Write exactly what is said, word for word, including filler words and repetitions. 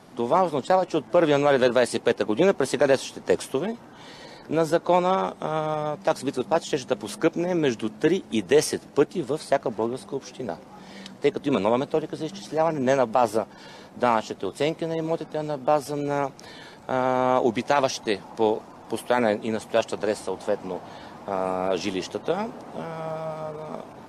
Това означава, че от първи януари две хиляди двадесет и пета година, през сега действащите текстове на закона, такса битови отпадъци ще да поскъпне между три и десет пъти във всяка българска община. Тъй като има нова методика за изчисляване, не на база данъчните оценки на имотите, а на база на а, обитаващите по постоянен и настоящ адрес съответно а, жилищата. А,